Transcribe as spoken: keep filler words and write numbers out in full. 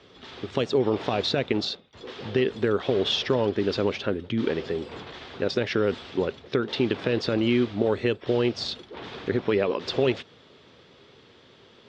The flight's over in five seconds. They, their whole strong thing doesn't have much time to do anything. That's an extra, what, thirteen defense on you, more hit points. Your hit point, yeah, about twenty.